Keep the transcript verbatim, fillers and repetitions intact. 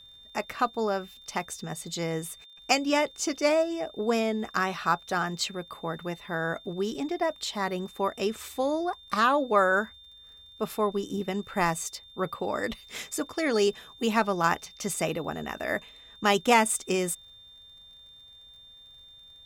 a couple of text messages. And yet today, when I hopped on to record with her, we ended up chatting for a full hour before we even pressed record. So clearly, we have a lot to say to one another. My guest is